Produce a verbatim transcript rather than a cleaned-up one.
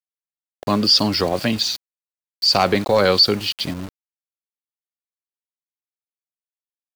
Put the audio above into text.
quando são jovens, sabem qual é o seu destino.